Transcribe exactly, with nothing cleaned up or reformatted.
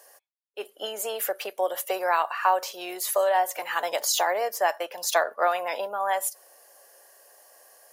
it's easy for people to figure out how to use Flowdesk and how to get started so that they can start growing their email list.